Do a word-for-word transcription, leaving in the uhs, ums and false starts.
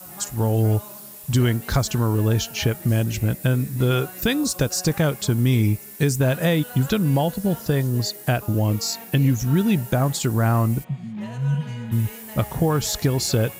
role doing customer relationship management. And the things that stick out to me is that, A, you've done multiple things at once and you've really bounced around a core skill set